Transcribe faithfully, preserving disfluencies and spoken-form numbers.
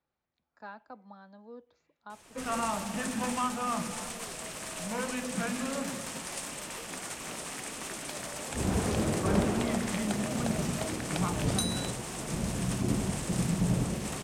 Как обманывают в Африке? Tempomacher Moritz Pendel.